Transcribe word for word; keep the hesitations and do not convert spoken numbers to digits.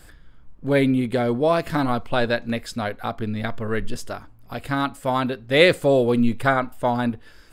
when you go, why can't I play that next note up in the upper register? I can't find it. Therefore, when you can't find